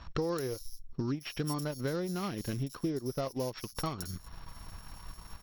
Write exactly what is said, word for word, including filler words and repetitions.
Doria reached him on that very night, and he cleared without loss of time.